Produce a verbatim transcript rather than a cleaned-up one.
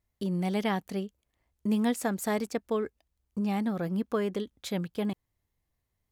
ഇന്നലെ രാത്രി നിങ്ങൾ സംസാരിച്ചപ്പോൾ ഞാൻ ഉറങ്ങിപ്പോയതിൽ ക്ഷമിക്കണേ.